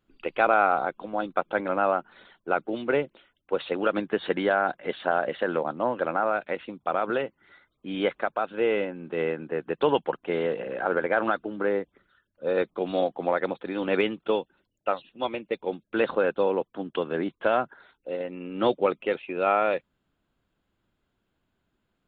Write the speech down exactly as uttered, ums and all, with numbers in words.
de cara a cómo ha impactado en Granada la cumbre, pues seguramente sería esa, ese eslogan, ¿no? Granada es imparable y es capaz de, de, de, de todo, porque albergar una cumbre eh, como, como la que hemos tenido, un evento tan sumamente complejo de todos los puntos de vista, eh, no cualquier ciudad